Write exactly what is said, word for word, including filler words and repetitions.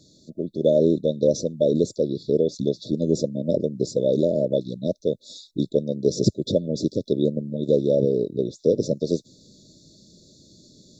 cultural donde hacen bailes callejeros los fines de semana, donde se baila vallenato y con donde se escucha música que viene muy de allá de, de ustedes. Entonces,